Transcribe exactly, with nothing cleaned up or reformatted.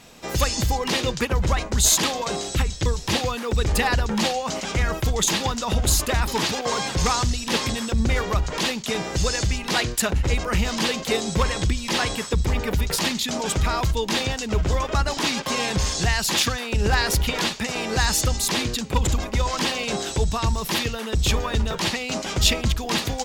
Fighting for a little bit of right restored. Hyper pouring over data more. Air Force One, the whole staff aboard. Romney looking in the mirror, thinking, what it be like to Abraham Lincoln? What it be like at the brink of extinction? Most powerful man in the world by the weekend. Last train, last campaign, last stump speech and posted with your name. Obama feeling the joy and the pain. Change going forward.